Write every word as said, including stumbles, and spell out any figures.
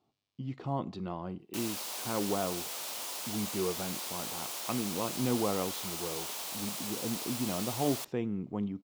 you can't deny is how well we do events like that. I mean, like nowhere else in the world. We, we, and, you know, and the whole thing, when you